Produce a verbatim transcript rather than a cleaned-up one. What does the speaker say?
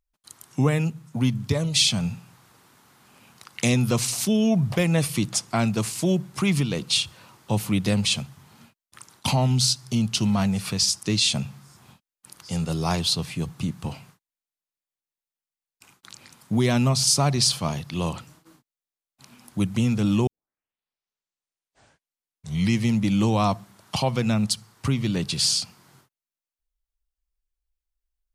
when redemption and the full benefit and the full privilege of redemption comes into manifestation in the lives of your people. We are not satisfied, Lord, with being the low, living below our covenant privileges.